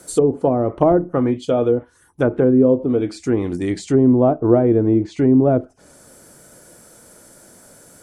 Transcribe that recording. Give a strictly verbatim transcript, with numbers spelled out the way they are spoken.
so far apart from each other that they're the ultimate extremes, the extreme right and the extreme left